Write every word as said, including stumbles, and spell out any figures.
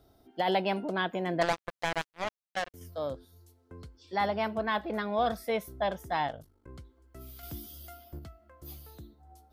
Lalagyan po natin ng dalawang kutsarang sauce. Lalagyan po natin ng Worcestersauce.